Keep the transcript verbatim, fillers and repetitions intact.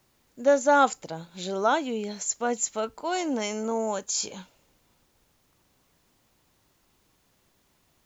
До завтра. Желаю я спать спокойной ночи.